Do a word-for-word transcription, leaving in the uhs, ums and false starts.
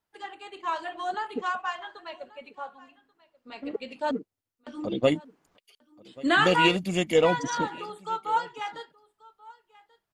करके दिखा, अगर वो ना दिखा पाए ना तो मैं करके दिखा दूंगी, मैं करके दिखा दूंगी। अरे भाई ना मैं रियली तुझे कह रहा हूँ, उसको बोल क्या तो